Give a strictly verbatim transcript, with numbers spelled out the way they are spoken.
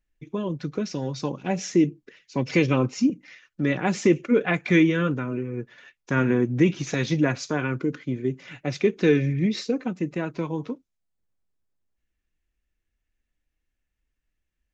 Des fois, en tout cas, sont, sont assez, sont très gentils, mais assez peu accueillants dans le, dans le, dès qu'il s'agit de la sphère un peu privée. Est-ce que tu as vu ça quand tu étais à Toronto?